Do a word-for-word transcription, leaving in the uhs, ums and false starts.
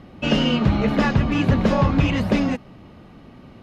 It's not the reason for me to sing this.